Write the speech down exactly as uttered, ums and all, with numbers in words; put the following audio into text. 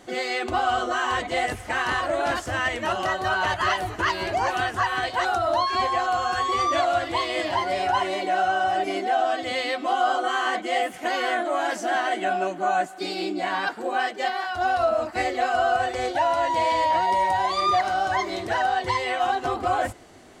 Ты молодец, хороший, молодец, пригожаю. Лёли, лёли, лёли, лёли, молодец, пригожаю. Ну, гости не ходят. Ох, лёли, лёли, лёли, лёли, лёли, ну, гости.